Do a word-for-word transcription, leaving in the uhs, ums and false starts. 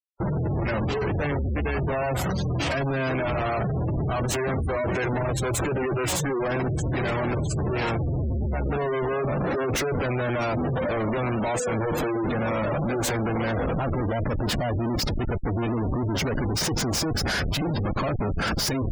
you know, everything a few days off, and then uh, obviously we're for off day tomorrow, so it's good to get those two wins, you know, in this, you know, middle of the road, road trip, and then uh, uh, going to Boston. Hopefully, we can uh, do the same thing there. I think wrap up these five minutes to pick up the win and improve his record to six and six. James MacArthur saved